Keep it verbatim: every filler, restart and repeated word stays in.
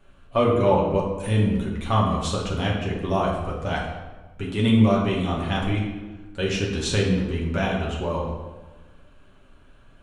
Oh God, what end could come of such an abject life but that, beginning by being unhappy, they should descend to being bad as well?